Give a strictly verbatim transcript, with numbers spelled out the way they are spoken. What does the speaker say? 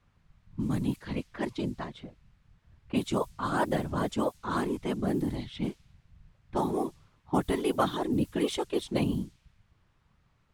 મને ખરેખર ચિંતા છે કે જો આ દરવાજો આ રીતે બંધ રહેશે તો હું હોટલની બહાર નીકળી શકીશ નહીં.